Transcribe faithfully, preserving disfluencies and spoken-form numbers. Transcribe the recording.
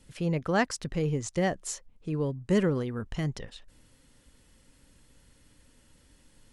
If he neglects to pay his debts, he will bitterly repent it.